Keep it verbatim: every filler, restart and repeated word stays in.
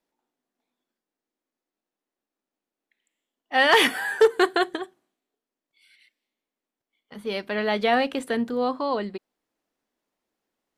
Así de, pero la llave que está en tu ojo, olvídate.